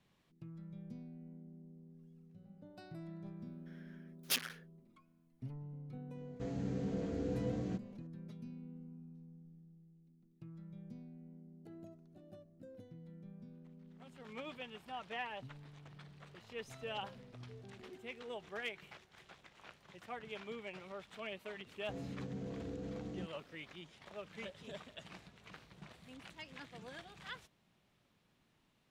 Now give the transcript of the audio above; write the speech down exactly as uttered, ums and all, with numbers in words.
Once we're moving, it's not bad. It's just, uh, you take a little break. It's hard to get moving in the first twenty or thirty steps. Get a little creaky. A little creaky. Things tighten up a little faster.